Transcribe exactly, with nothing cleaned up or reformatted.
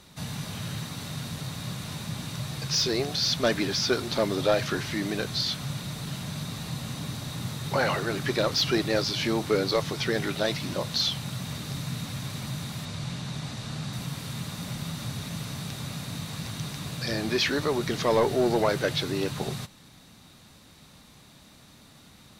It seems, maybe at a certain time of the day for a few minutes. Wow, we're really picking up speed now as the fuel burns off with three hundred eighty knots. And this river we can follow all the way back to the airport.